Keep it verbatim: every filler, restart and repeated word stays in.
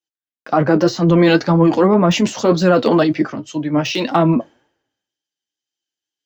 კარგად და სანდომიანად გამოიყურება, მაშინ მსხვერპლზე რატო უნდა იფიქრონ ცუდი, მაშინ ამ